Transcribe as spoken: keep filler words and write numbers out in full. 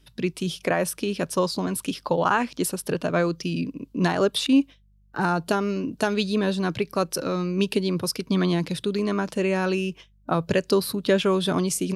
pri tých krajských a celoslovenských kolách, kde sa stretávajú tí najlepší. A tam, tam vidíme, že napríklad my, keď im poskytneme nejaké študijné materiály pred tou súťažou, že oni si ich